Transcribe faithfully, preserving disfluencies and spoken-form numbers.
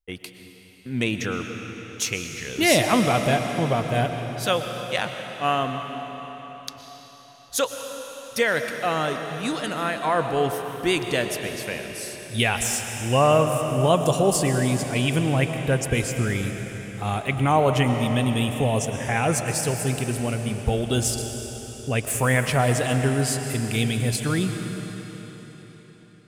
make major changes. Yeah, I'm about that. I'm about that. So, yeah. Um, so, Derek, uh, you and I are both big Dead Space fans. Yes. Love, love the whole series. I even like Dead Space three. Uh, acknowledging the many, many flaws it has, I still think it is one of the boldest, like, franchise enders in gaming history.